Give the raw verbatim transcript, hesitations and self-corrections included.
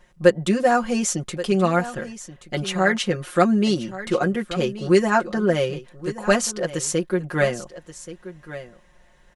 But do thou hasten to King Arthur, and charge him from me to undertake without delay the quest of the Sacred Grail.